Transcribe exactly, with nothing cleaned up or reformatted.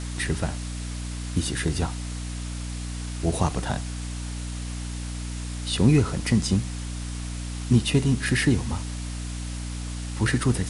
吃饭，一起睡觉，无话不谈。熊月很震惊，你确定是室友吗？不是住在